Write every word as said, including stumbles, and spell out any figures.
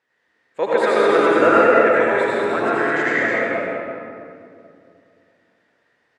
Focus on the ones above it and focus on the ones that are